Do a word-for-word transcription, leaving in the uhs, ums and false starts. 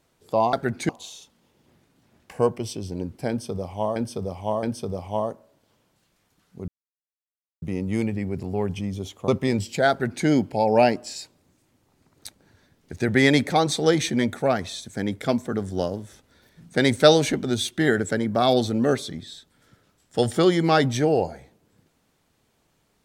thoughts, purposes, and intents of the heart, intents of the heart, intents of the heart would be in unity with the Lord Jesus Christ. Philippians chapter two, Paul writes, if there be any consolation in Christ, if any comfort of love, if any fellowship of the Spirit, if any bowels and mercies, fulfill you my joy,